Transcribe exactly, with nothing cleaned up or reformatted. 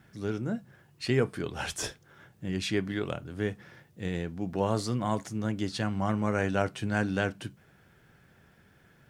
hayatlarını şey yapıyorlardı, yaşayabiliyorlardı ve e, bu boğazın altından geçen Marmaraylar, tüneller, tüp